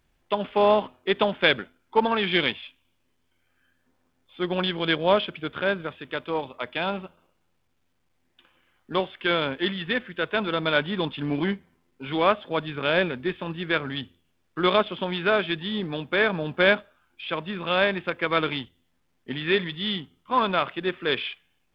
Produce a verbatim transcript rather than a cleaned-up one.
Temps fort et temps faible. Comment les gérer? Second livre des rois, chapitre treize, versets quatorze à quinze. Lorsque Élisée fut atteint de la maladie dont il mourut, Joas, roi d'Israël, descendit vers lui, pleura sur son visage et dit « Mon père, mon père, char d'Israël et sa cavalerie. » Élisée lui dit « Prends un arc et des flèches. »